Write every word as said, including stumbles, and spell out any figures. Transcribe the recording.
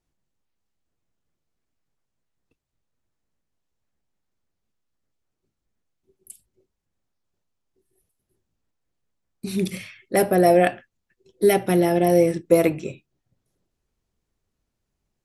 La palabra, la palabra desvergue.